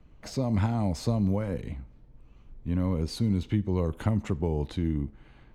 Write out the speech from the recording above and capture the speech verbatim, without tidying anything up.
somehow, some way, you know, as soon as people are comfortable to